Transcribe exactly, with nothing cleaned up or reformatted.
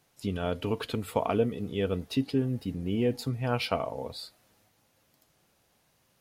Diener drückten vor allem in ihren Titeln die Nähe zum Herrscher aus.